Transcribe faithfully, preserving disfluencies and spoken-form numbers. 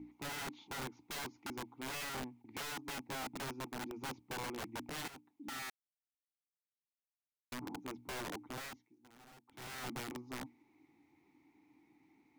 taneczny eksploski z okrągłym. Gwiazdą tej imprezy będzie zespół Legitarek i zespół ukraiński, znany Ukrainie bardzo.